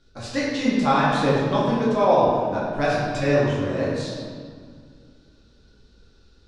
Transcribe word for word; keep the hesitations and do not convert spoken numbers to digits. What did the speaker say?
A stitch in time says nothing at all that present tales raise.